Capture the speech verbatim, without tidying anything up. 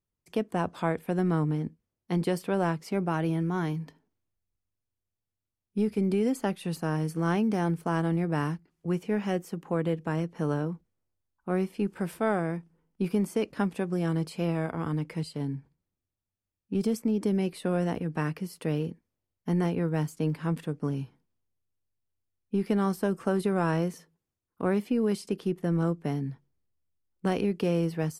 Skip that part for the moment and just relax your body and mind. You can do this exercise lying down flat on your back with your head supported by a pillow, or if you prefer, you can sit comfortably on a chair or on a cushion. You just need to make sure that your back is straight and that you're resting comfortably. You can also close your eyes, or if you wish to keep them open, let your gaze rest